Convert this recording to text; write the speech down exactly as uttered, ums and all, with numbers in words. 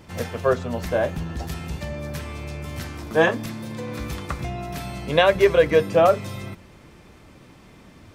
if the first one will stay. Then, you now give it a good tug.